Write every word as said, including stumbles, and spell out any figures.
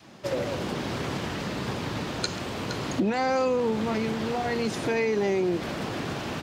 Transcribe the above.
No, my line is failing.